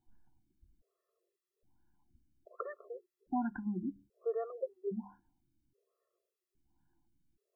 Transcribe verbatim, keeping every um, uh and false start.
сорок видов.